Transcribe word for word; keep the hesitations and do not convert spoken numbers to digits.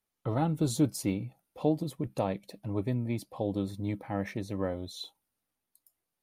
Around the Zuudzee, polders were diked and within these polders new parishes arose.